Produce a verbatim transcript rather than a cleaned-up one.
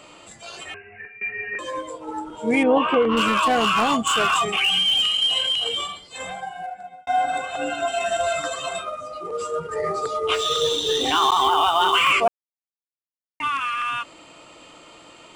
Relocate his entire bone structure.